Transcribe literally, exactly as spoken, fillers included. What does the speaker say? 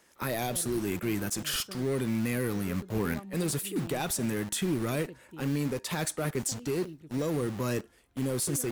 I absolutely agree. That's extraordinarily important. And there's a few gaps in there too, right? I mean, the tax brackets did lower, but, you know, since they